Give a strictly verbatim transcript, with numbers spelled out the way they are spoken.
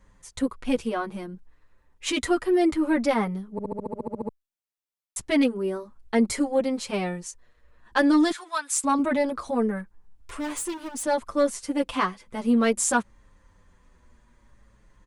took pity on him. She took him into her den, spinning wheel and two wooden chairs, and the little one slumbered in a corner, pressing himself close to the cat that he might suffer.